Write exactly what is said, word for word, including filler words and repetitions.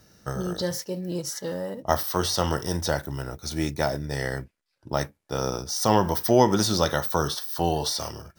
You just getting used to it. Our first summer in Sacramento, because we had gotten there like the summer before, but this was like our first full summer.